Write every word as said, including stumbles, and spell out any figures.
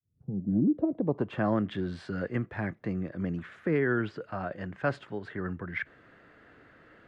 program, we talked about the challenges uh, impacting many fairs uh, and festivals here in British